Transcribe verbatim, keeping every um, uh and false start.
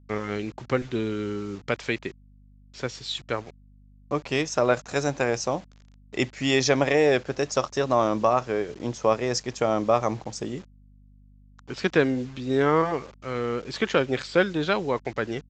euh, une coupole de pâte feuilletée. Ça, c'est super bon. Ok, ça a l'air très intéressant. Et puis, j'aimerais peut-être sortir dans un bar euh, une soirée. Est-ce que tu as un bar à me conseiller? Est-ce que tu aimes bien... euh, Est-ce que tu vas venir seul déjà ou accompagné?